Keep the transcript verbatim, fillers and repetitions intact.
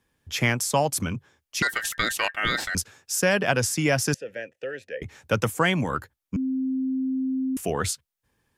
Chance Saltzman, chief of space operations, said at a C S I S event Thursday that the framework force